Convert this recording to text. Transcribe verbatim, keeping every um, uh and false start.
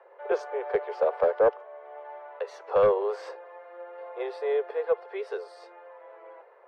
Just need to pick yourself back up. I suppose. You just need to pick up the pieces.